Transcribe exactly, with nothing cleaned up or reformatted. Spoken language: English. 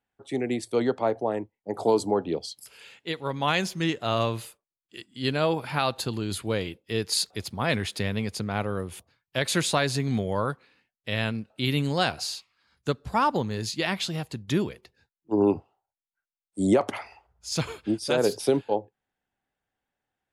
opportunities, fill your pipeline, and close more deals. It reminds me of, you know, how to lose weight. It's it's my understanding it's a matter of exercising more and eating less. The problem is you actually have to do it. Mm. Yep. So you said it simple.